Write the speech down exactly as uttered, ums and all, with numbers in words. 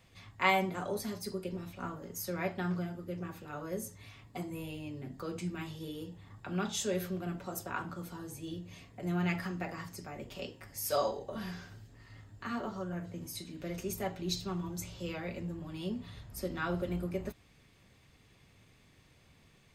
And I also have to go get my flowers. So right now I'm gonna go get my flowers and then go do my hair. I'm not sure if I'm gonna pass by Uncle Fauzi, and then when I come back I have to buy the cake. So I have a whole lot of things to do, but at least I bleached my mom's hair in the morning. So now we're gonna go get the